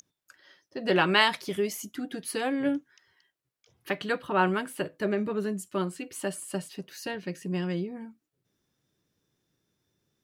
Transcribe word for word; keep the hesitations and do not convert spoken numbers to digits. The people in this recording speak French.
Tu sais, de la mère qui réussit tout toute seule, là. Fait que là, probablement que ça, t'as même pas besoin d'y penser, puis ça, ça se fait tout seul, fait que c'est merveilleux, là.